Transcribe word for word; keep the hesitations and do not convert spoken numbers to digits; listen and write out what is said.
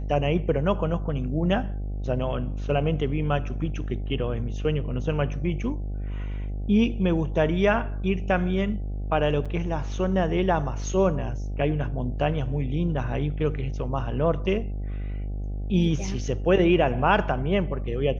están ahí, pero no conozco ninguna. O sea, no, solamente vi Machu Picchu, que quiero, es mi sueño conocer Machu Picchu. Y me gustaría ir también para lo que es la zona del Amazonas, que hay unas montañas muy lindas ahí, creo que es eso más al norte. Y Mira. si se puede ir al mar también, porque voy a